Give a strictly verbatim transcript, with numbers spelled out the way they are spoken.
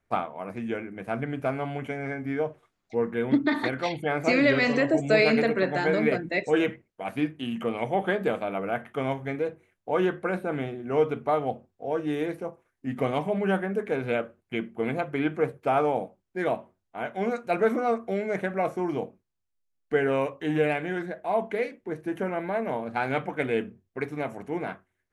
Ahora sí, yo me estás limitando mucho en ese sentido, porque un, ser confianza, y yo Simplemente te conozco estoy mucha gente con interpretando confianza un y de, contexto. oye, así, y conozco gente, o sea, la verdad es que conozco gente, oye, préstame, y luego te pago, oye, esto, y conozco mucha gente que, se, que comienza a pedir prestado, digo, a- un- tal vez una- un ejemplo absurdo, pero y el amigo dice, ah, ok, pues te echo la mano, o sea, no es porque le preste una fortuna,